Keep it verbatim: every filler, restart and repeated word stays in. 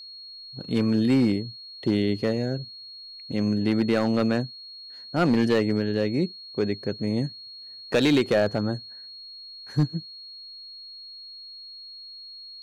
इमली। ठीक है यार, इमली भी ले आऊंगा मैं। हाँ मिल जाएगी मिल जाएगी, कोई दिक्कत नहीं है। कल ही लेके आया था मैं।